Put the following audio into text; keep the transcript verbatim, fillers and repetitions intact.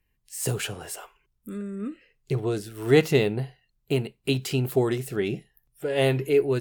Socialism. Mm-hmm. It was written in eighteen forty-three, and it was